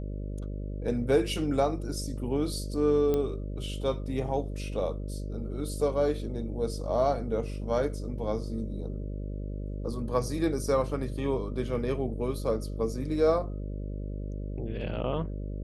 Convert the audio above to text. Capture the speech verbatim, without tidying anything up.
In welchem Land ist die größte Stadt die Hauptstadt? In Österreich, in den U S A, in der Schweiz, in Brasilien. Also in Brasilien ist ja wahrscheinlich Rio de Janeiro größer als Brasilia. Ja.